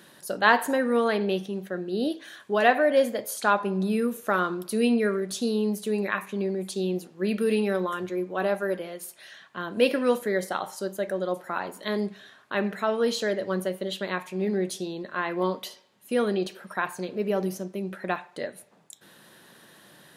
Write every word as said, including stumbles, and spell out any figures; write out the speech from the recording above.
So that's my rule I'm making for me. Whatever it is that's stopping you from doing your routines, doing your afternoon routines, rebooting your laundry, whatever it is, uh, make a rule for yourself. So it's like a little prize. And I'm probably sure that once I finish my afternoon routine, I won't feel the need to procrastinate. Maybe I'll do something productive.